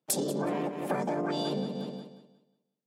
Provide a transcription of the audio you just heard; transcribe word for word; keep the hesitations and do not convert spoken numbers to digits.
Teamwork for the win.